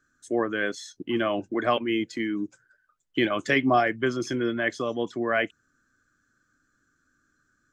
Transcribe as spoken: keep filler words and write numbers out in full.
for this, you know, would help me to, you know, take my business into the next level to where I